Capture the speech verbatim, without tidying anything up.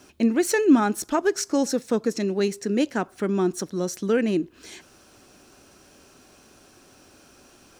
In recent months, public schools have focused on ways to make up for months of lost learning.